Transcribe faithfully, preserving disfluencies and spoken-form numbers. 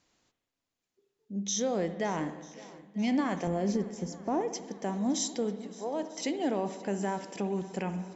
Джой, да, не надо ложиться спать, потому что у него тренировка завтра утром.